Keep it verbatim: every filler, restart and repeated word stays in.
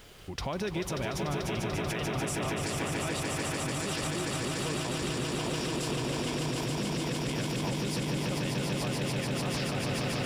Gut, heute geht es aber erstmal gegen den Weltmeister aus Frankreich.